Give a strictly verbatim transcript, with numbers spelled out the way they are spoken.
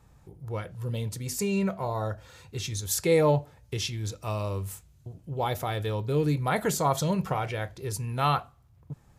What remains to be seen are issues of scale, issues of Wi-Fi availability. Microsoft's own project is not